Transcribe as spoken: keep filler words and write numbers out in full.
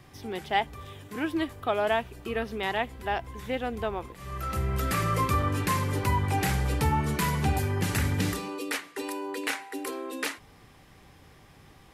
smycze w różnych kolorach i rozmiarach dla zwierząt domowych.